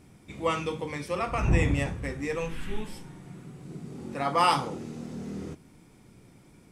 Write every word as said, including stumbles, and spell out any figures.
y cuando comenzó la pandemia perdieron sus trabajos.